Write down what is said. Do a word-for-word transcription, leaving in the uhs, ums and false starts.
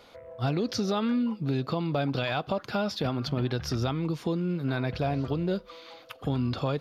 Hallo zusammen, willkommen beim drei R Podcast. Wir haben uns mal wieder zusammengefunden in einer kleinen Runde und heute